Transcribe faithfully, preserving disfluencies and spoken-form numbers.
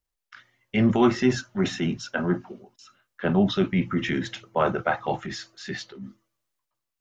Invoices, receipts and reports can also be produced by the back-office system.